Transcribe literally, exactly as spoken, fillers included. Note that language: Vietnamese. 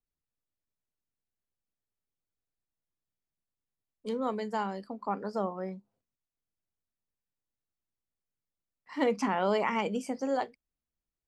Đúng rồi, bây giờ thì không còn nữa rồi. Trời ơi, ai đi xem rất là